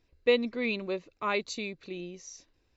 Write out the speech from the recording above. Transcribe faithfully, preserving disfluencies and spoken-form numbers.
Ben Green with I Too Please.